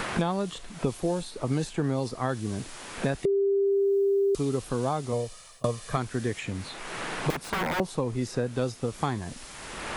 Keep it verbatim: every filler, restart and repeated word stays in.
acknowledged the force of Mister Mills' argument that the include a farrago of contradictions. But so also, he said, does the finite.